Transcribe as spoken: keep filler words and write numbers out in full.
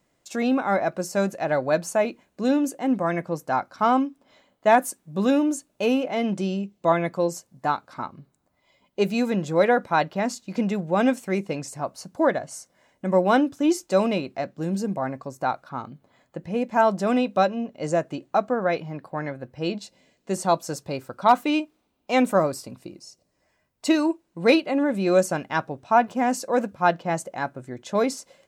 Stream our episodes at our website, blooms and barnacles dot com. That's blooms, A N D, barnacles dot com. If you've enjoyed our podcast, you can do one of three things to help support us. Number one, please donate at blooms and barnacles dot com. The PayPal donate button is at the upper right-hand corner of the page. This helps us pay for coffee and for hosting fees. Two, rate and review us on Apple Podcasts or the podcast app of your choice.